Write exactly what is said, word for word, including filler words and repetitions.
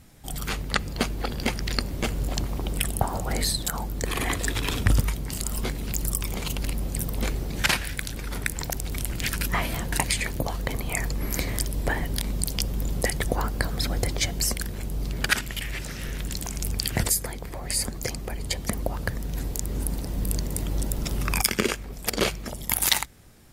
Always so good. I have extra guac in here, but that guac comes with the chips. It's like for something, but it's chipped in guac.